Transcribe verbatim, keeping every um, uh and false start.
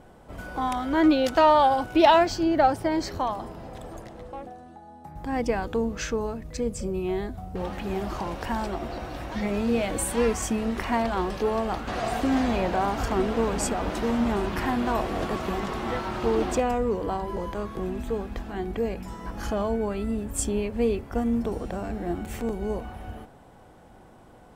哦，那你到 B 二十一到三十号。大家都说这几年我变好看了，人也自信开朗多了。村里的很多小姑娘看到我的变化，都加入了我的工作团队，和我一起为更多的人服务。